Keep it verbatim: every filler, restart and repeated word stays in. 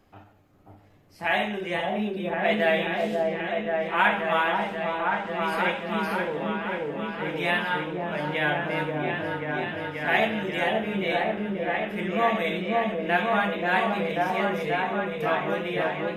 Sign Ludhianvi की पैदाइश आठ मार्च उन्नीस सौ इक्कीस को लुधियाना पंजाब में हुई। साइन लुधियानी ने फिल्मों में नगमा निगार की हैसियत से